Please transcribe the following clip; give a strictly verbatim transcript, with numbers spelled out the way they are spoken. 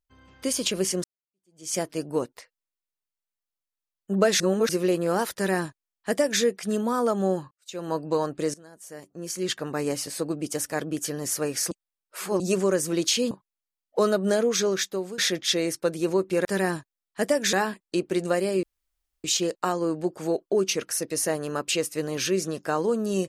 тысяча восемьсот пятидесятый год. К большому удивлению автора, а также к немалому, в чем мог бы он признаться, не слишком боясь усугубить оскорбительность своих слов, его развлечений, он обнаружил, что вышедшая из-под его пера, а также и предваряющий алую букву очерк с описанием общественной жизни колонии